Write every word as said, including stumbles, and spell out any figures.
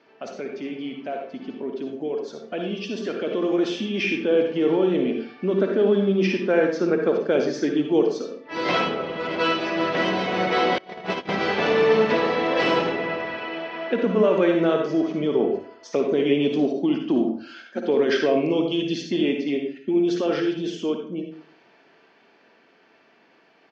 о стратегии и тактике против горцев, о личностях, которых в России считают героями, но таковыми не считаются на Кавказе среди горцев. Это была война двух миров, столкновение двух культур, которая шла многие десятилетия и унесла жизни сотни